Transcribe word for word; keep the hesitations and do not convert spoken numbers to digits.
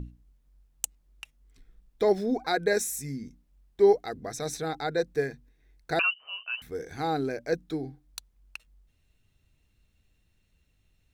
Tɔʋu aɖe si to agbasasra aɖe te, kaɖi eve hã le eto.